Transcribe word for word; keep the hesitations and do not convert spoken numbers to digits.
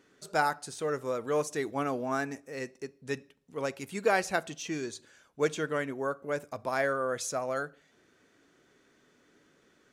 Back to sort of a real estate one oh one. It, it, the, like if you guys have to choose what you're going to work with, a buyer or a seller,